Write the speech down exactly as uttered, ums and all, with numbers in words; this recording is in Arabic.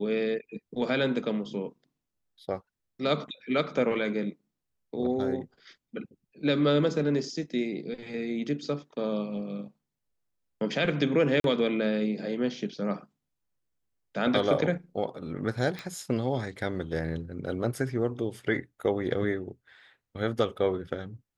و- وهالاند كان مصاب. صح. لا اكتر لا اكتر ولا اقل. ده و... حقيقي. لما مثلا السيتي يجيب صفقة، مش عارف دي بروين هيقعد ولا هي- هيمشي بصراحة. انت اه عندك لا، فكرة؟ هو- متهيألي حاسس ان هو هيكمل يعني، لأن المان سيتي برضه فريق قوي قوي و- وهيفضل قوي، فاهم.